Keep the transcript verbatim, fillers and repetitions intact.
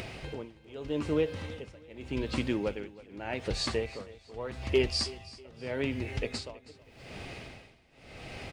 When you wield into it, it's like anything that you do, whether it's a knife, a stick, or a sword, it's very exciting.